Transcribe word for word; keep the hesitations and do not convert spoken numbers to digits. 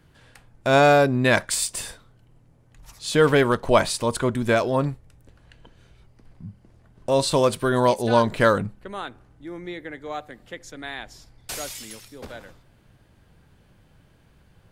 Uh, next. Survey request. Let's go do that one. Also, let's bring her along Karen. Come on. You and me are going to go out there and kick some ass. Trust me, you'll feel better.